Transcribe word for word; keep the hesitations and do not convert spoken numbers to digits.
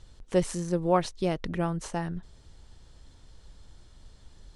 "This is the worst yet," groaned Sam.